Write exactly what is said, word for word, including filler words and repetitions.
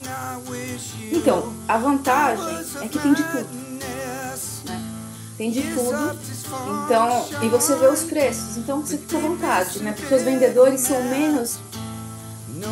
Então, a vantagem é que tem de tudo, né? Tem de tudo, então, e você vê os preços, então você fica à vontade, né? Porque os vendedores são menos